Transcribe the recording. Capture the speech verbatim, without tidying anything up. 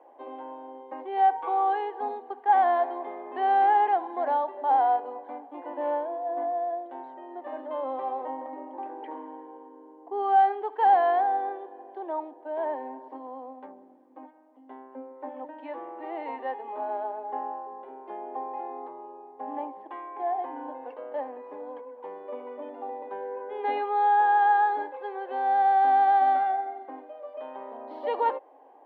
Se é, pois, um pecado ter amor ao fado, que Deus me perdoe. Quando canto não penso no que a vida é demais, nem sequer me pertence, nem o mal se me dá. Chego a